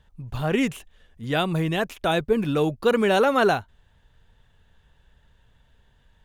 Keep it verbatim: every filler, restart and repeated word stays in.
भारीच! या महिन्यात स्टायपेंड लवकर मिळाला मला!